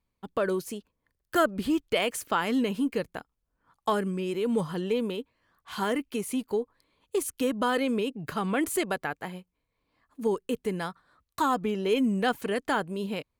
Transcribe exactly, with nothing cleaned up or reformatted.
پڑوسی کبھی tax file نہیں کرتا اور میرے محلے میں ہر کسی کو اس کے بارے میں گھمنڈ سے بتاتا ہے۔ وہ اتنا قابل نفرت آدمی ہے۔